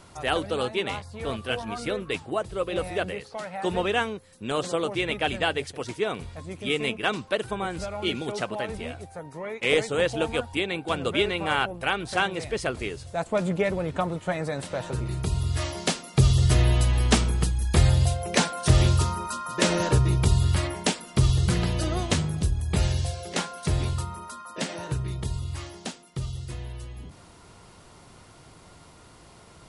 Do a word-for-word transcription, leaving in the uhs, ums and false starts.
Este auto lo tiene, con transmisión de cuatro velocidades. Como verán, no solo tiene calidad de exposición, tiene gran performance y mucha potencia. Eso es lo que obtienen cuando vienen a Trans and Specialties.